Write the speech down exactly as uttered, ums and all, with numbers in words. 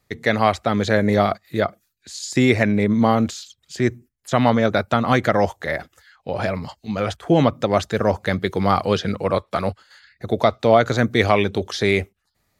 liikkeen haastamiseen ja, ja siihen, niin mä oon siitä samaa mieltä, että tämä on aika rohkea ohjelma. Mun mielestä huomattavasti rohkeampi kuin mä olisin odottanut. Ja kun katsoo aikaisempia hallituksia,